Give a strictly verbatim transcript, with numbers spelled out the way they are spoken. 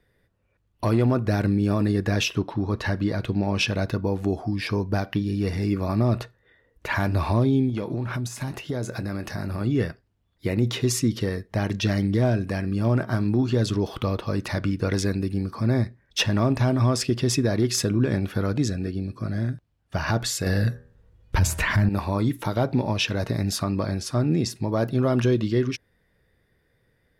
آیا ما در میانه دشت و کوه و طبیعت و معاشرت با وحوش و بقیه حیوانات تنهاییم یا اون هم سطحی از عدم تنهاییه؟ یعنی کسی که در جنگل در میان انبوهی از رخدادهای طبیعی داره زندگی میکنه چنان تنهاست که کسی در یک سلول انفرادی زندگی میکنه و حبسه؟ پس تنهایی فقط معاشرت انسان با انسان نیست. ما باید این رو هم جای دیگه روش